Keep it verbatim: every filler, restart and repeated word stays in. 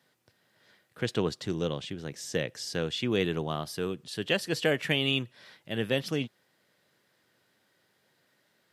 Crystal was too little. She was like six, so she waited a while. So so Jessica started training, and eventually